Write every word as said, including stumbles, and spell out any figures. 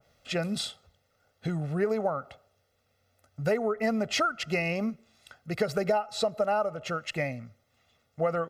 Christians who really weren't. They were in the church game because they got something out of the church game, whether